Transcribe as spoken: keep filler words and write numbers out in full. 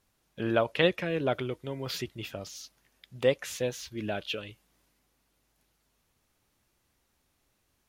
Laŭ kelkaj la loknomo signifas: "dek ses vilaĝoj".